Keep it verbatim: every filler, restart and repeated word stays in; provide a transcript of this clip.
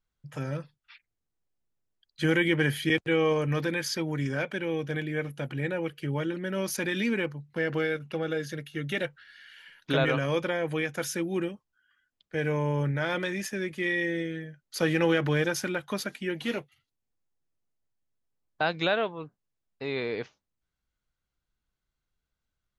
Ta. Yo creo que prefiero no tener seguridad, pero tener libertad plena, porque igual al menos seré libre, pues voy a poder tomar las decisiones que yo quiera. En cambio, Claro, la otra voy a estar seguro, pero nada me dice de que, o sea, yo no voy a poder hacer las cosas que yo quiero. ah, claro, pues, eh,